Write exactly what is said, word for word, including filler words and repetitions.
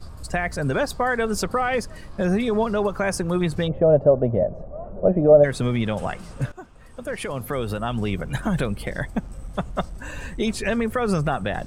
tax, and the best part of the surprise is that you won't know what classic movie is being shown until it begins. What if you go in there and it's a movie you don't like? If they're showing Frozen, I'm leaving. I don't care. Each, I mean, Frozen's not bad.